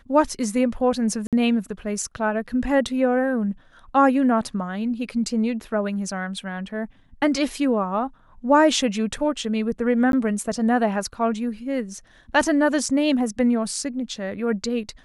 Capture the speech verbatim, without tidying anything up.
What is the importance of the name of the place, Clara, compared to your own? Are you not mine?" he continued, throwing his arms round her. "And if you are, why should you torture me with the remembrance that another has called you his, that another's name has been your signature, your date,